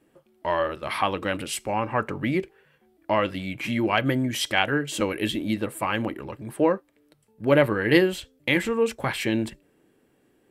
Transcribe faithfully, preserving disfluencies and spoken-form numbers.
Are the holograms that spawn hard to read? Are the G U I menus scattered so it isn't easy to find what you're looking for? Whatever it is, answer those questions